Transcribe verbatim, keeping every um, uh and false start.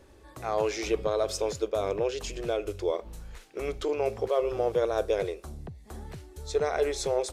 À en juger par l'absence de barre longitudinale de toit, nous nous tournons probablement vers la berline. Cela a du sens